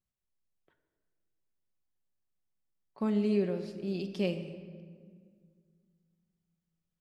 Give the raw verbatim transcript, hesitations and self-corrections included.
Con libros. ¿Y, y qué?